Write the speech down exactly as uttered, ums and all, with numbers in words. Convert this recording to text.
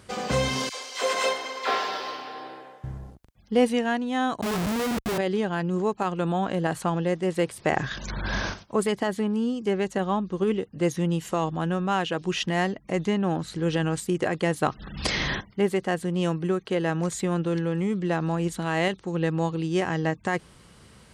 Les Iraniens ont dû élire un nouveau parlement et l'Assemblée des experts. Aux États-Unis, des vétérans brûlent des uniformes en hommage à Bushnell et dénoncent le génocide à Gaza. Les États-Unis ont bloqué la motion de l'ONU blâmant Israël pour les morts liés à l'attaque